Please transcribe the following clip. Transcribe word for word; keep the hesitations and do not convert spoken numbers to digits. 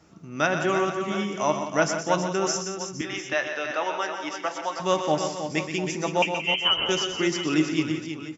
Majority of respondents believe that the government is responsible for making Singapore a dangerous place to live in.